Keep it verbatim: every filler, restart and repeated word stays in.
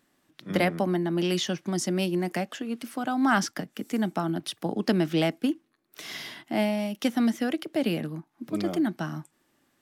Mm. Ντρέπομαι να μιλήσω, ας πούμε, σε μια γυναίκα έξω γιατί φοράω μάσκα. Και τι να πάω να της πω, ούτε με βλέπει ε, και θα με θεωρεί και περίεργο. Οπότε ναι. τι να πάω.